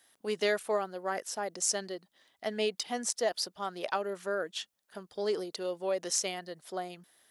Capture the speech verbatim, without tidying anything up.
We therefore on the right side descended, and made ten steps upon the outer verge, completely to avoid the sand and flame.